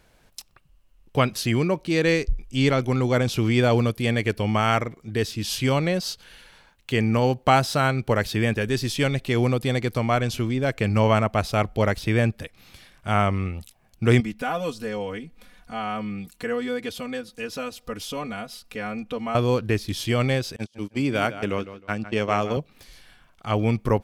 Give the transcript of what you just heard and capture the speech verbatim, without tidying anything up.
cuando, si uno quiere ir a algún lugar en su vida, uno tiene que tomar decisiones que no pasan por accidente. Hay decisiones que uno tiene que tomar en su vida que no van a pasar por accidente. Um, los invitados de hoy, um, creo yo de que son es, esas personas que han tomado decisiones en su vida que los han llevado a un propósito